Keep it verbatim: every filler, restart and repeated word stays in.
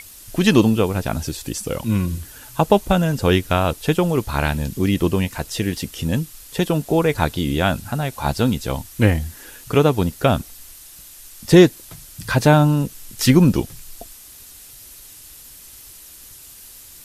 굳이 노동조합을 하지 않았을 수도 있어요. 음. 합법화는 저희가 최종으로 바라는 우리 노동의 가치를 지키는 최종 골에 가기 위한 하나의 과정이죠. 네. 그러다 보니까 제 가장 지금도